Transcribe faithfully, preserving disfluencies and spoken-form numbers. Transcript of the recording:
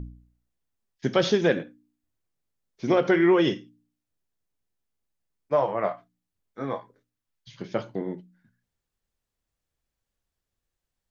C'est pas chez elle. Sinon, elle paie le loyer. Non, voilà. Non, non. Je préfère qu'on...